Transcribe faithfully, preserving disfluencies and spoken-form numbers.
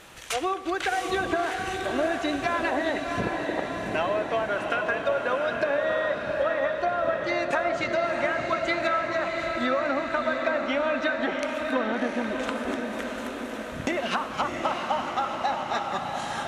હવે ભૂત આવી ગયો છે તમે ચિંતા નહીં નવો તો રસ્તો થઈ તો જવું જ નહીં કોઈ હેતરા વચ્ચે થઈ સીધો ઘેર પહોંચી જવા દે જીવન હું ખબર કા જીવન છે